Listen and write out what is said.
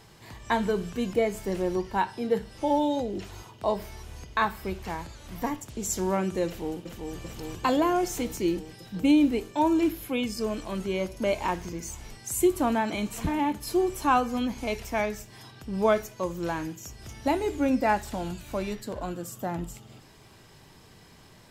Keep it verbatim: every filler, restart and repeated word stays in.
and the biggest developer in the whole of Africa. That is Rendezvous. Alaro City, being the only free zone on the Ekpe axis, sits on an entire two thousand hectares worth of land. Let me bring that home for you to understand.